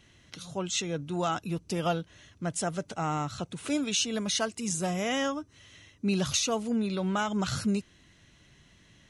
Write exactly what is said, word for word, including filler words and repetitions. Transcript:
ככל שידוע יותר על מצב החטופים, ושהיא למשל תיזהר מלחשוב ומלומר מחניק